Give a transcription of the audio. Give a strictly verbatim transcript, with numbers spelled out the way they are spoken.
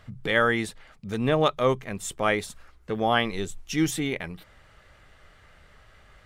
berries, vanilla, oak, and spice. The wine is juicy and